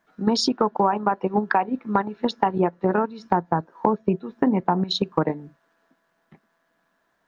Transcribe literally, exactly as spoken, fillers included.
Mexikoko hainbat egunkarik manifestariak terroristatzat jo zituzten eta Mexikoren.